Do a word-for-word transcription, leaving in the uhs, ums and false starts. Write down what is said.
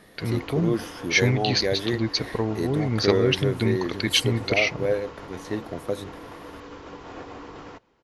Та на ці тому, je suis що ми vraiment дійсно engagé столиця et правової, donc heu, je незалежної vais je vais essayer демократичної de voir, держави. ouais, pour essayer qu'on fasse une